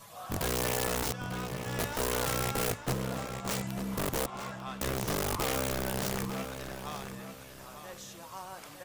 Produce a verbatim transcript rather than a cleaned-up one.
هذا الشعار